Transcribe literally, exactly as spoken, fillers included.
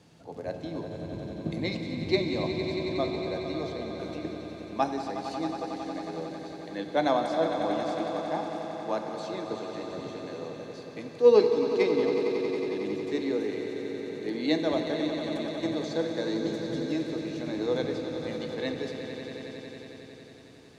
Cooperativo. En el quinquenio el sistema cooperativo se va a invertir más de seiscientos millones de dólares. En el plan avanzar, como ya se dijo acá, cuatrocientos ochenta millones de dólares. En todo el quinquenio, el Ministerio de, de Vivienda va a estar invirtiendo cerca de mil quinientos millones de dólares en diferentes